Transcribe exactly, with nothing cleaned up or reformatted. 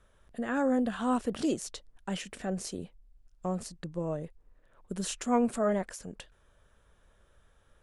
"An hour and a half at least, I should fancy," answered the boy, with a strong foreign accent.